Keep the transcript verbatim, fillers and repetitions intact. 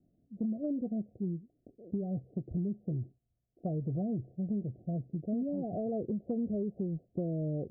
The mind would actually be asked for permission by a device, I think it's actually done. Yeah, or like in some cases the